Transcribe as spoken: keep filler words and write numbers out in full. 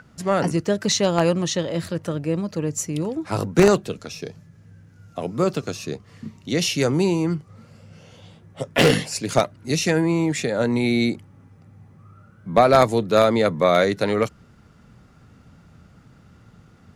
זמן. אז יותר קשה הרעיון מאשר איך לתרגם אותו לציור? הרבה יותר קשה. הרבה יותר קשה. יש ימים, סליחה, יש ימים שאני בא לעבודה מהבית, אני הולך